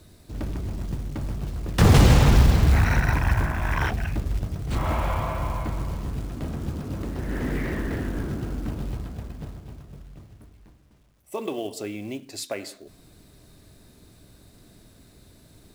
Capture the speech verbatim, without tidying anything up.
Thunderwolves are unique to Space Wolf.